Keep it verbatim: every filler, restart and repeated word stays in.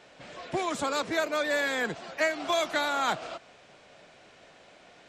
Puso la pierna bien, en Boca.